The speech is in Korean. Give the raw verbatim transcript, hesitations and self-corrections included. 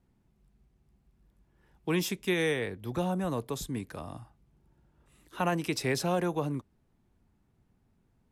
우린 쉽게 누가 하면 어떻습니까? 하나님께 제사하려고 한